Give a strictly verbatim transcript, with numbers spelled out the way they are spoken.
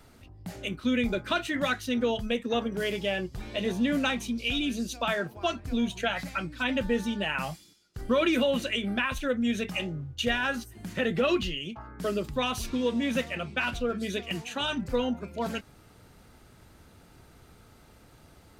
including the country rock single Make Lovin' Great Again and his new nineteen eighties inspired funk blues track I'm Kinda Busy Now. Brody holds a Master of Music in Jazz Pedagogy from the Frost School of Music and a Bachelor of Music in Trombone Performance